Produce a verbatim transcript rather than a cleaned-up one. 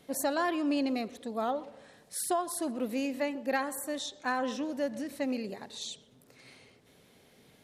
O salário mínimo em Portugal só sobrevive graças à ajuda de familiares.